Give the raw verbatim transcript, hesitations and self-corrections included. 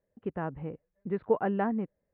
کتاب ہے جس کو اللہ نے